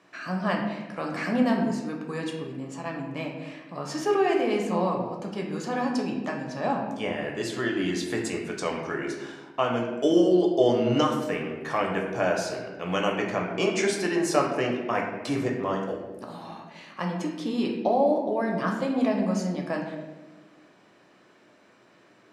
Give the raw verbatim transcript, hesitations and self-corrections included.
강한 그런 강인한 모습을 보여주고 있는 사람인데 어, 스스로에 대해서 어떻게 묘사를 한 적이 있다면서요? Yeah, this really is fitting for Tom Cruise. I'm an all or nothing kind of person, and when I become interested in something, I give it my all. 어, 아니 특히 all or nothing이라는 것은 약간